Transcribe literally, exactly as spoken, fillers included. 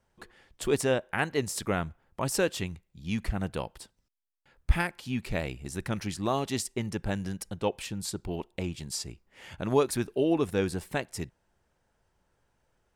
Twitter and Instagram by searching You Can Adopt. PAC U K is the country's largest independent adoption support agency and works with all of those affected